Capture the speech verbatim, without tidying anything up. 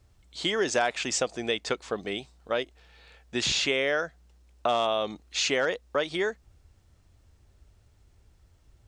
here is actually something they took from me, right? The share, um, share it right here.